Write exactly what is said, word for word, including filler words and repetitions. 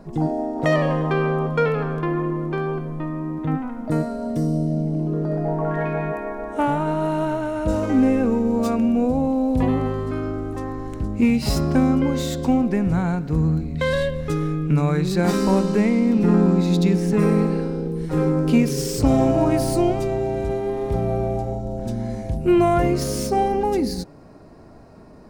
Ah, meu amor, estamos condenados. Nós já podemos dizer que somos um. Nós somos